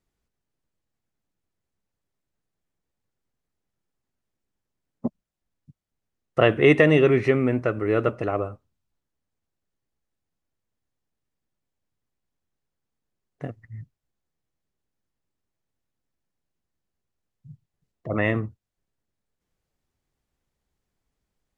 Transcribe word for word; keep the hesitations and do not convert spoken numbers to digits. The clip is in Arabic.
طيب ايه تاني غير الجيم انت بالرياضة بتلعبها؟ طب تمام.